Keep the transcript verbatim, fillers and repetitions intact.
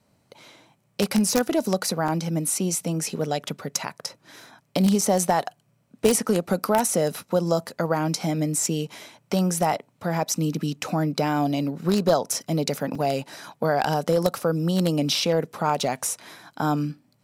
a conservative looks around him and sees things he would like to protect. And he says that basically a progressive would look around him and see things that perhaps need to be torn down and rebuilt in a different way, where uh, they look for meaning in shared projects. Um,